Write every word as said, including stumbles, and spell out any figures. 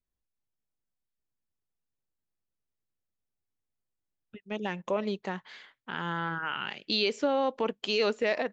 Muy melancólica. Ah, ¿y eso por qué? O sea,